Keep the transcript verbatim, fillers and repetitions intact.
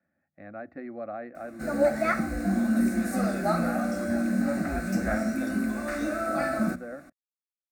And I tell you what, I, I live... there.